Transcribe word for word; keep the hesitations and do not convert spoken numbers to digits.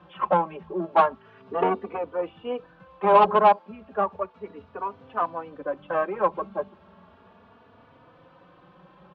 ჭკონის უბან რედგებაში გეოგრაფიის გაკვეთილის დროს ჩამოინგრა ჯარი, როგორც